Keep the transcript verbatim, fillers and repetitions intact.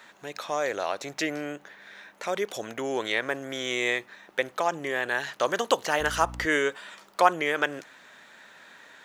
ไม่ค่อยเหรอจริงๆเท่าที่ผมดูอย่างเงี้ยมันมีเป็นก้อนเนื้อนะแต่ไม่ต้องตกใจนะครับคือก้อนเนื้อมัน